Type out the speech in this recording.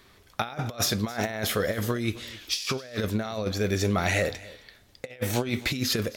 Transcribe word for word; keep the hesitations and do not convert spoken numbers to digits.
I busted my ass for every shred of knowledge that is in my head. Every piece of